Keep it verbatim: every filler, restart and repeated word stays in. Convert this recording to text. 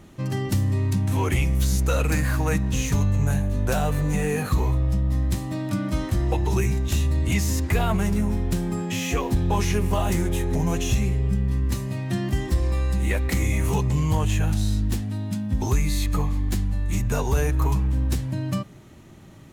Дворів старих ледь чутне давнє ехо, облич із каменю, що оживають уночі, який водночас близько і далеко